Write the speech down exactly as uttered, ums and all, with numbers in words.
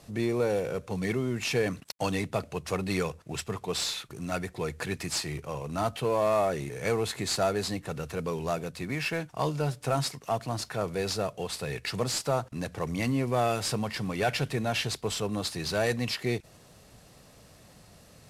bile pomirujuće. On je ipak potvrdio, usprkos navikloj kritici NATO-a i europskih saveznika, da treba ulagati više, ali da transatlantska veza ostaje čvrsta, nepromjenjiva, samo ćemo jačati naše sposobnosti zajednički.